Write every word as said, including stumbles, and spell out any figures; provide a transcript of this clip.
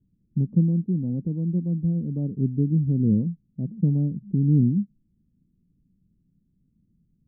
মুখ্যমন্ত্রী মমতা বন্দ্যোপাধ্যায় এবার উদ্যোগী হলেও একসময় তিনিই